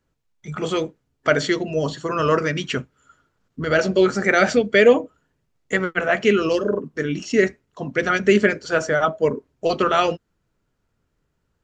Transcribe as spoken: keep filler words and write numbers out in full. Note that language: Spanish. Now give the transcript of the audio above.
incluso pareció como si fuera un olor de nicho. Me parece un poco exagerado eso, pero es verdad que el olor del elixir es completamente diferente, o sea, se va por otro lado.